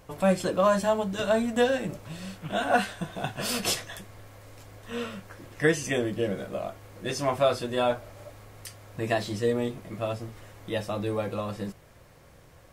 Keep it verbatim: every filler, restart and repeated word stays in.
Face, look guys, how, am I, how you doing? Chris is going to be giving it like. This is my first video. You can actually see me in person. Yes, I do wear glasses.